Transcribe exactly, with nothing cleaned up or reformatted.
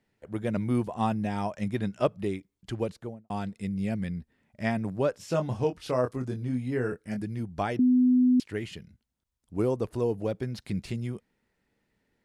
We're going to move on now and get an update to what's going on in Yemen and what some hopes are for the new year and the new Biden administration. Will the flow of weapons continue?